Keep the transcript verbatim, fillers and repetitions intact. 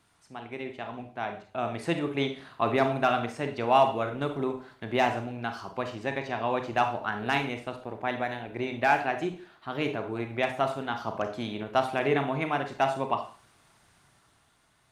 ملګری چې هغه موږ ته میسج وکړي او بیا موږ دغه میسج جواب ورنه کړو نو بیا زموږ نه خفه شي ځکه چې هغه وایي چې دا خو آنلاین دی ستاسو پروفایل باندې ګرین ډاټ راځي هغې ته ګورئ بیا ستاسو نه خفه کېږي نو تاسو له ډېره مهمه ده چې تاسو به په